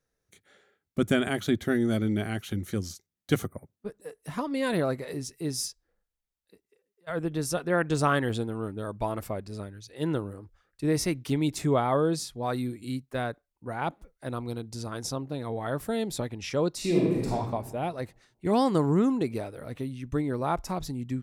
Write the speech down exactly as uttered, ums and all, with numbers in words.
but then actually turning that into action feels difficult. But uh, help me out here. Like, is is are the desi- there are designers in the room? There are bona fide designers in the room. Do they say, "Give me two hours while you eat that wrap, and I'm gonna design something, a wireframe, so I can show it to you and we can talk off that"? Like, you're all in the room together. Like, you bring your laptops and you do